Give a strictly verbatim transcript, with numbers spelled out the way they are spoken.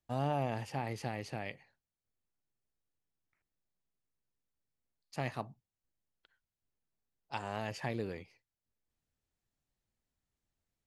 อ่าใช่ใช่ใช่ใช่ครับอ่าใช่เลย